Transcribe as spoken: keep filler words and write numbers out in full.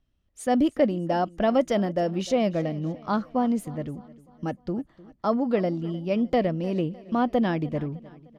ಸಭಿಕರಿಂದ ಪ್ರವಚನದ ವಿಷಯಗಳನ್ನು ಆಹ್ವಾನಿಸಿದರು ಮತ್ತು ಅವುಗಳಲ್ಲಿ ಎಂಟರ ಮೇಲೆ ಮಾತನಾಡಿದರು.